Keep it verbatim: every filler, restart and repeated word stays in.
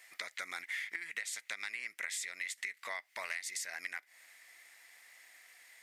tämän, yhdessä tämän impressionistikappaleen sisään minä